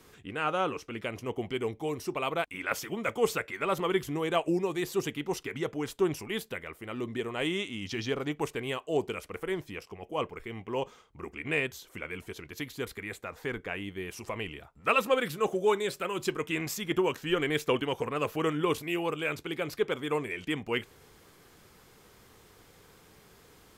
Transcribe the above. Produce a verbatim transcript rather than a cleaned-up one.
Y nada, los Pelicans no cumplieron con su palabra. Y la segunda cosa, que Dallas Mavericks no era uno de esos equipos que había puesto en su lista, que al final lo enviaron ahí, y J J Redick pues tenía otras preferencias, como cual, por ejemplo, Brooklyn Nets, Philadelphia setenta y seis ers, quería estar cerca ahí de su familia. Dallas Mavericks no jugó en esta noche, pero quien sí que tuvo acción en esta última jornada fueron los New Orleans Pelicans, que perdieron en el tiempo extra